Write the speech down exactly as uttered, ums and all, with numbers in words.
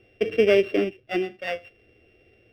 situations and it does